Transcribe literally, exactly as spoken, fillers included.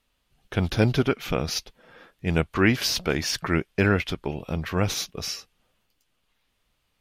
Contented at first, in a brief space grew irritable and restless.